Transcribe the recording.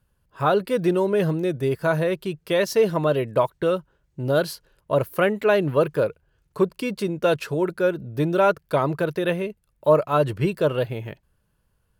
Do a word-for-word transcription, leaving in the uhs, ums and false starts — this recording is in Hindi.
हाल के दिनों में हमने देखा है कि कैसे हमारे डॉक्टर, नर्स और फ़्रंटलाइन वर्कर खुद की चिंता छोड़कर दिन रात काम करते रहे और आज भी कर रहे हैं।